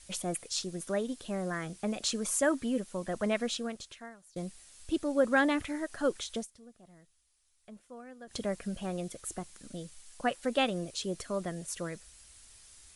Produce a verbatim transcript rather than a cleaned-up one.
says that she was Lady Caroline, and that she was so beautiful that whenever she went to Charleston, people would run after her coach just to look at her. And Flora looked at her companions expectantly, quite forgetting that she had told them the story before.